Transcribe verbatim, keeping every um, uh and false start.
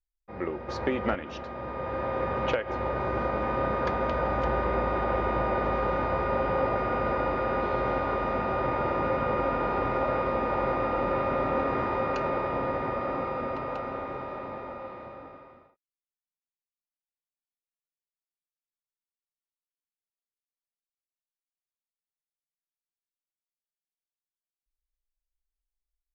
Blue. Speed managed. Checked.